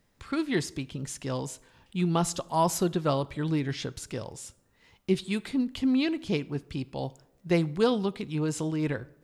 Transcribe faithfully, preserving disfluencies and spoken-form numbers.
Prove your speaking skills, you must also develop your leadership skills. If you can communicate with people, they will look at you as a leader.